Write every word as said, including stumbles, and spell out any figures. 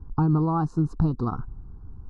I'm a licensed peddler.